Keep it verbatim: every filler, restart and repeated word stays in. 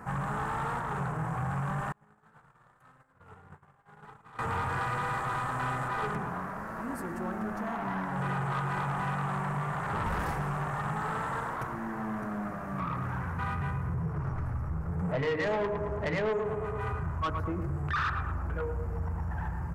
User joined your channel. Hello, hello. Hello.